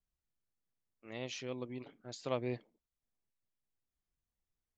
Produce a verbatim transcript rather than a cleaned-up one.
ماشي، يلا بينا. عايز تلعب ايه؟